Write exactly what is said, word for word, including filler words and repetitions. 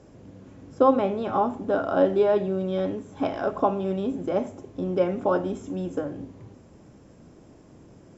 so many of the earlier unions had a communist zest in them for this reason